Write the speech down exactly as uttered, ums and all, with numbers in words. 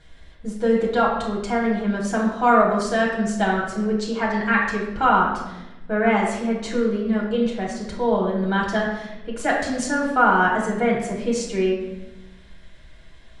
as though the doctor were telling him of some horrible circumstance in which he had an active part, whereas he had truly no interest at all in the matter, except in so far as events of history